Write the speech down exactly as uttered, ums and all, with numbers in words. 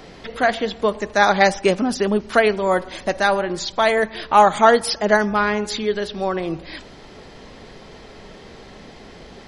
precious book that thou hast given us. And we pray, Lord, that thou would inspire our hearts and our minds here this morning.